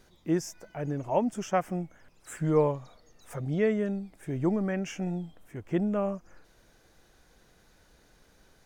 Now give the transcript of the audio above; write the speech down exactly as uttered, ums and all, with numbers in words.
ist, einen Raum zu schaffen für Familien, für junge Menschen, für Kinder,